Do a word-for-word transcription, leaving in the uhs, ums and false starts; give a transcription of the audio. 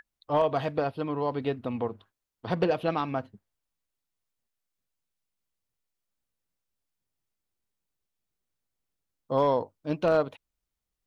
اه، بحب افلام الرعب جدا برضو. بحب الافلام عامه. اه، انت